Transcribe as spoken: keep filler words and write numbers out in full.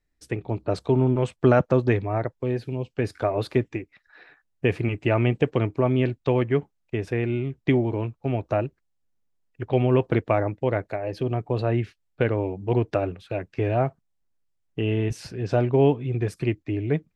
te encontrás con unos platos de mar, pues unos pescados que te definitivamente, por ejemplo, a mí el toyo, que es el tiburón como tal, el cómo lo preparan por acá es una cosa ahí, pero brutal, o sea, queda, es, es algo indescriptible.